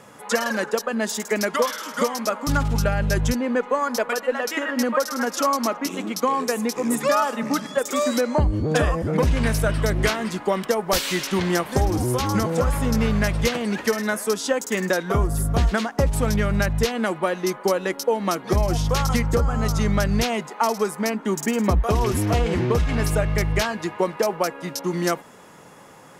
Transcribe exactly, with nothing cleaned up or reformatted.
Jana jaba na shika na go gomba kuna kulala juni mebonda badala tiri ni mbotu na choma biti kigonga niko mistari buta bitu memo eh mboki na saka ganji kwa mta wakitumia force no force ni na gain kiona so shake and loss na ma ex waliona tena walikuwa like oh my gosh kidoba na jimanage I was meant to be my boss hey mboki na saka ganji kwa mta wakitumia